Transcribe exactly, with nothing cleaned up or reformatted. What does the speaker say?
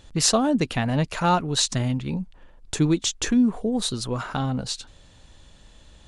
Beside the cannon a cart was standing, to which two horses were harnessed.